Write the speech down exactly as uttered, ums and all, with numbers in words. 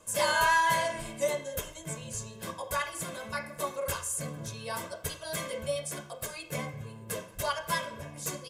Style and the living's easy. O'Reilly's on the microphone for us and G. All the people in the dance don't agree that we get what about the rappers in the